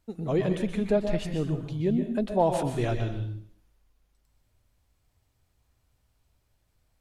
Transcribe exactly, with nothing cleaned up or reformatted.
neu entwickelter Technologien entworfen werden.